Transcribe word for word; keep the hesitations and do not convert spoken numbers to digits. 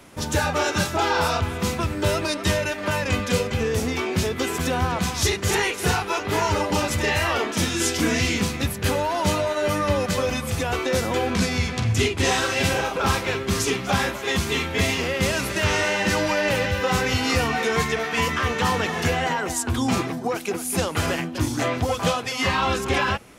Stop at the pub, but Mum and Dad are fighting, don't they ever stop? She takes off her coat and walks down to the street. It's cold on the road, but it's got that home beat. Deep down in her pocket, she finds fifty p. Is that anyway for a young girl to be? I'm gonna get out of school and work in some factory. Work on the hours, got